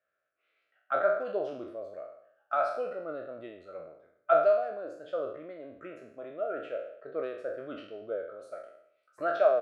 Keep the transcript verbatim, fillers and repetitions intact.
А какой должен быть возврат? А сколько мы на этом денег заработаем? А давай мы сначала применим принцип Мариновича, который я, кстати, вычитал у Гая Кавасаки. Сначала